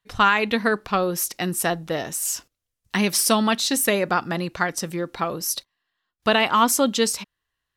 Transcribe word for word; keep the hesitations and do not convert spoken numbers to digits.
replied to her post and said this: I have so much to say about many parts of your post, but I also just